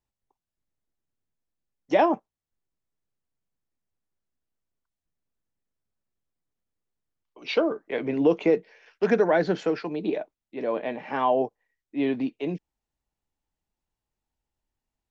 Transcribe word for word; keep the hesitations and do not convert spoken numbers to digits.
Yeah. Sure. I mean, look at look at the rise of social media, you know, and how, you know, the